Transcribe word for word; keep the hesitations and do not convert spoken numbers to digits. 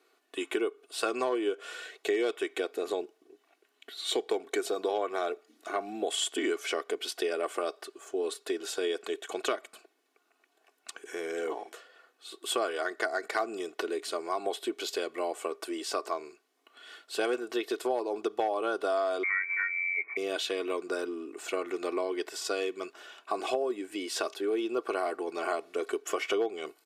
dyker upp. Sen har ju, kan jag tycka att en sån så Tomkins ändå har den här, han måste ju försöka prestera för att få till sig ett nytt kontrakt. Eh, ja. så, så är det, han kan, han kan ju inte liksom, han måste ju prestera bra för att visa att han, så jag vet inte riktigt vad, om det bara är där ner sig eller om det är Frölunda-laget i sig, men han har ju visat, vi var inne på det här då när det här dök upp första gången,